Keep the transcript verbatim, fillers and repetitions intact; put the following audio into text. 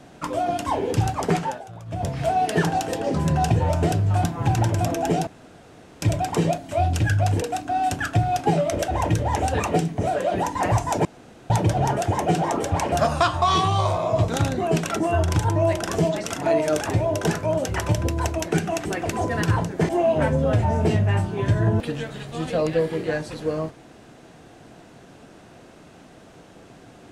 Could you, could you tell don't get gas as well?